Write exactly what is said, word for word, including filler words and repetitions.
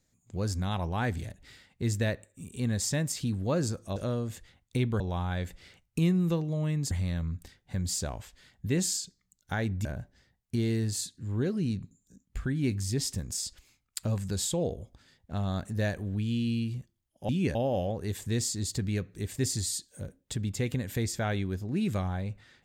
was not alive yet, is that in a sense he was of Abraham alive in the loins of Abraham himself. This idea is really pre-existence of the soul, uh, that we all, if this is to be a, if this is uh, to be taken at face value with Levi,